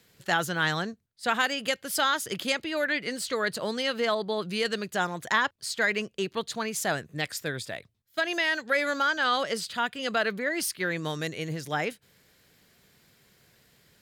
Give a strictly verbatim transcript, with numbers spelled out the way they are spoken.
Thousand Island. So how do you get the sauce? It can't be ordered in-store. It's only available via the McDonald's app starting April twenty-seventh, next Thursday. Funny man Ray Romano is talking about a very scary moment in his life.